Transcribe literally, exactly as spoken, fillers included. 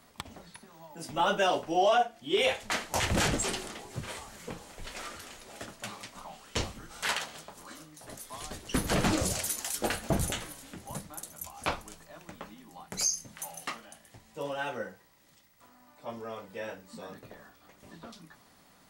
This is my belt, boy. Yeah. Don't ever come around again, son.